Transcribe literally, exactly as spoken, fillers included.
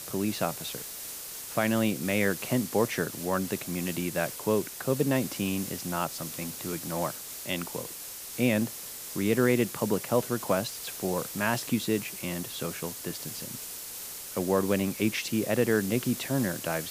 police officer. Finally, Mayor Kent Borchert warned the community that, quote, COVID nineteen is not something to ignore, end quote, and reiterated public health requests for mask usage and social distancing. Award-winning H T editor Nikki Turner dives